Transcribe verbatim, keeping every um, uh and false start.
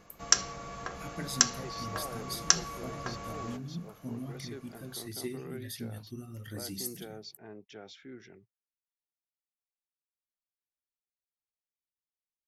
Ha presentat constància, facultament o no acredita el segell i la signatura del registre.